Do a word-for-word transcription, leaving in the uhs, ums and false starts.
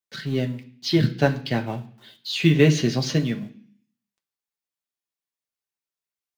quatrième Tirthankara suivait ses enseignements.